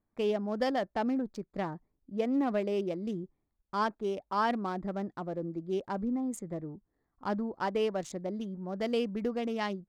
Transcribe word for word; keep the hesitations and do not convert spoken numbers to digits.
ಆಕೆಯ ಮೊದಲ ತಮಿಳು ಚಿತ್ರ ಎನ್ನವಳೇಯಲ್ಲಿ ಆಕೆ ಆರ್ ಮಾಧವನ್ ಅವರೊಂದಿಗೆ ಅಭಿನಯಿಸಿದರು, ಅದು ಅದೇ ವರ್ಷದಲ್ಲಿ ಮೊದಲೇ ಬಿಡುಗಡೆಯಾಯಿತು.